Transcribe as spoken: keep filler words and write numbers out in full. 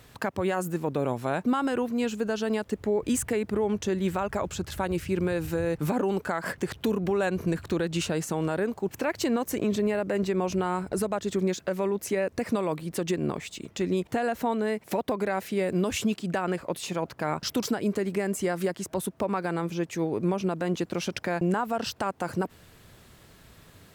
pojazdy wodorowe. Mamy również wydarzenia typu Escape Room, czyli walka o przetrwanie firmy w warunkach tych turbulentnych, które dzisiaj są na rynku. W trakcie Nocy Inżyniera będzie można zobaczyć również ewolucję technologii codzienności, czyli telefony, fotografie, nośniki danych od środka, sztuczna inteligencja, w jaki sposób pomaga nam w życiu. Można będzie troszeczkę na warsztatach, na